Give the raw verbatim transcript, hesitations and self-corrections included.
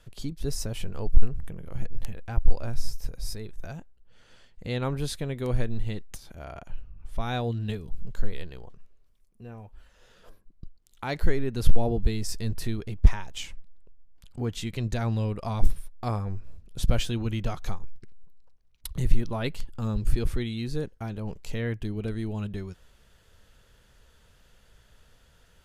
keep this session open. I'm going to go ahead and hit Apple S to save that. And I'm just going to go ahead and hit uh, File New and create a new one. Now, I created this wobble base into a patch, which you can download off um, especially woody dot com. If you'd like, um, feel free to use it. I don't care. Do whatever you want to do with it.